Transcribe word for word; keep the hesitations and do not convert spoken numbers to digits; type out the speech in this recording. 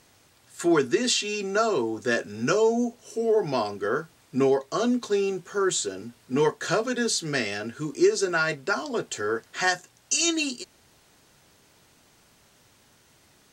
For this ye know that no whoremonger, nor unclean person, nor covetous man who is an idolater hath any